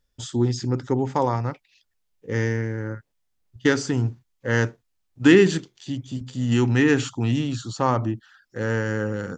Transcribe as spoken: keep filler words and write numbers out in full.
sua em cima do que eu vou falar, né? Que assim, é, desde que, que, que eu mexo com isso, sabe? É,